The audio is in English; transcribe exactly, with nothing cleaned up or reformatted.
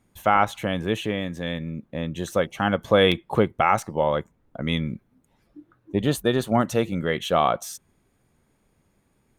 fast transitions and and just like trying to play quick basketball. Like, I mean, they just they just weren't taking great shots.